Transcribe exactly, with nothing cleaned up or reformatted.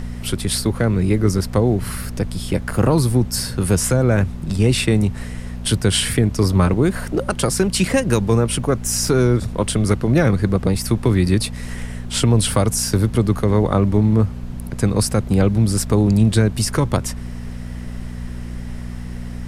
Przecież słuchamy jego zespołów takich jak Rozwód, Wesele, Jesień, czy też Święto Zmarłych, no a czasem Cichego, bo na przykład, o czym zapomniałem chyba Państwu powiedzieć, Szymon Szwarc wyprodukował album, ten ostatni album zespołu Ninja Episkopat.